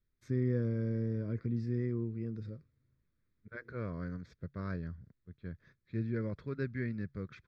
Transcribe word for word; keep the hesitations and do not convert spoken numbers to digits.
C'est euh, alcoolisé ou rien de ça. D'accord, ouais, non, mais c'est pas pareil, hein. Ok. Parce qu'il y a dû y avoir trop d'abus à une époque, je